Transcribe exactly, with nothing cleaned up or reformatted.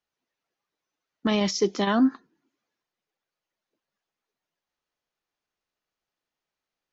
May I sit down?